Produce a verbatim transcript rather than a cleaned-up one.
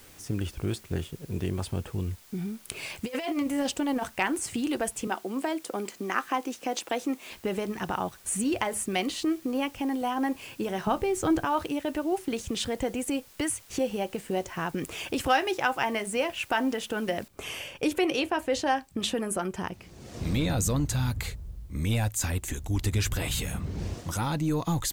ziemlich tröstlich in dem, was wir tun. Mhm. Wir werden in dieser Stunde noch ganz viel über das Thema Umwelt und Nachhaltigkeit sprechen. Wir werden aber auch Sie als Menschen näher kennenlernen, Ihre Hobbys und auch Ihre beruflichen Schritte, die Sie bis hierher geführt haben. Ich freue mich auf eine sehr spannende Stunde. Ich bin Eva Fischer. Einen schönen Sonntag. Mehr Sonntag, mehr Zeit für gute Gespräche. Radio Augsburg.